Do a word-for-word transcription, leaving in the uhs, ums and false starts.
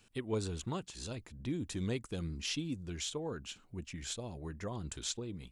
It was as much as I could do to make them sheathe their swords, which you saw were drawn to slay me.